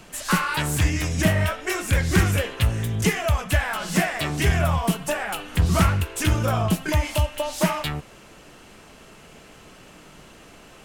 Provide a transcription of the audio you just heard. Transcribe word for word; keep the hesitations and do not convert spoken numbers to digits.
I see, yeah, music, music. Get on down, yeah, get on down. Rock to the beat.